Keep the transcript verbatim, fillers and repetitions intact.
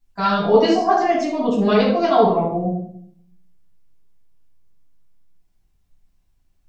그러니까 어디서 사진을 찍어도 정말 예쁘게 나오더라고.